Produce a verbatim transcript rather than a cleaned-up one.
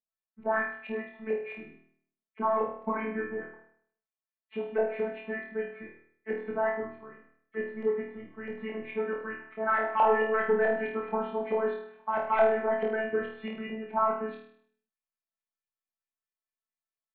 Nice case Mitchie. Charles playing your book. Just that church case Mitchie. It's tobacco free. It's nicotine free and teen and sugar free. And I highly recommend it for personal choice. I highly recommend there's C B D and pouches.